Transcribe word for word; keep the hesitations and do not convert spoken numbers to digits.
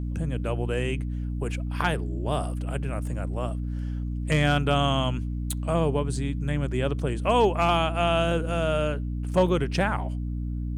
jalapeno doubled egg, which I loved. I did not think I'd love. And, um, oh, what was the name of the other place? Oh, uh, uh, uh, Fogo de Chao.